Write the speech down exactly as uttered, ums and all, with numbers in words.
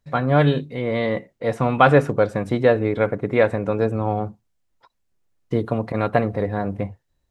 Español eh, eh, son bases súper sencillas y repetitivas, entonces no, sí, como que no tan interesante.